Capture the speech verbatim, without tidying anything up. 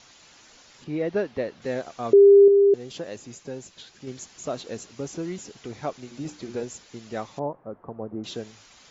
He added that there are financial assistance schemes such as bursaries to help needy students in their hall accommodation.